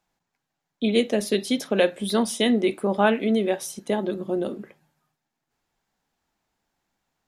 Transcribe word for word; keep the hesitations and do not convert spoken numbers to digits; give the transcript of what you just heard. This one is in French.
Il est à ce titre la plus ancienne des chorales universitaires de Grenoble.